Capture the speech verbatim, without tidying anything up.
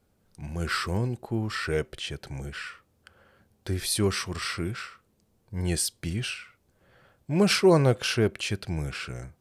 Мышонку шепчет мышь: ты все шуршишь, не спишь? Мышонок шепчет мыши: